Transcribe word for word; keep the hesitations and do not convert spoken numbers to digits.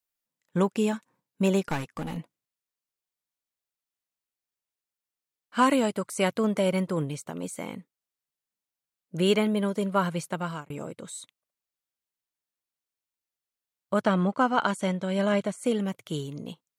Lukija Mili Kaikkonen. Harjoituksia tunteiden tunnistamiseen. Viiden minuutin vahvistava harjoitus. Ota mukava asento ja laita silmät kiinni.